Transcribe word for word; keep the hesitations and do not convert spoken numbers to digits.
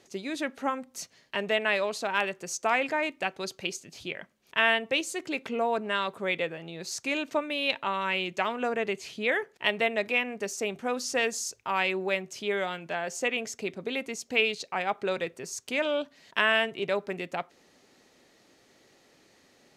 the user prompt, and then I also added the style guide that was pasted here. And basically Claude now created a new skill for me. I downloaded it here. And then again, the same process. I went here on the settings capabilities page. I uploaded the skill and it opened it up.